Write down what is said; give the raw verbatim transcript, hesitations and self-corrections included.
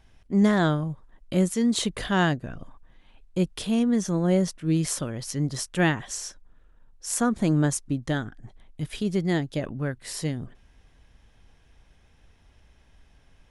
Now, as in Chicago, it came as a last resource in distress. Something must be done if he did not get work soon.